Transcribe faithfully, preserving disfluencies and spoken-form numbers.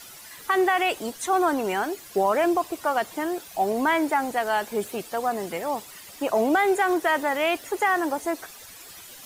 한 달에 이천 원이면 워렌 버핏과 같은 억만장자가 될 수 있다고 하는데요. 이 억만장자들을 투자하는 것을